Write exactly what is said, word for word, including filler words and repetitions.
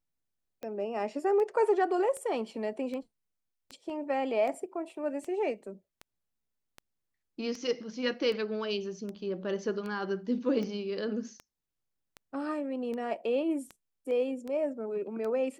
Também acho. Isso é muito coisa de adolescente, né? Tem gente que envelhece e continua desse jeito. E você, você já teve algum ex, assim, que apareceu do nada depois de anos? Ai, menina, ex, ex mesmo, o meu ex,